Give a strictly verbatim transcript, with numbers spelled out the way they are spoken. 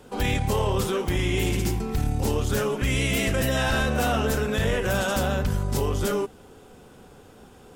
Vi poseu-vi, poseu-vi, vella tavernera, poseu